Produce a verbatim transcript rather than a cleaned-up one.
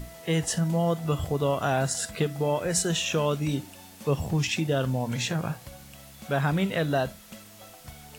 اعتماد به خدا است که باعث شادی و خوشی در ما می شود. به همین علت